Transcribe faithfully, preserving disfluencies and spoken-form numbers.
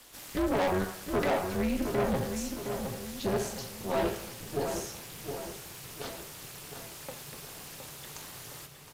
Go on for about three to four minutes, just like this.